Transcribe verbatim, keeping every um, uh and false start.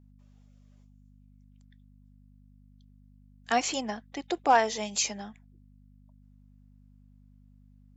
афина ты тупая женщина